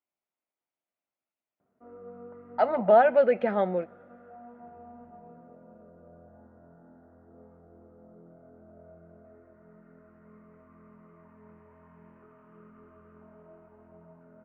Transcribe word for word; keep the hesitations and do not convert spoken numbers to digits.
Ama Barba'daki hamburger.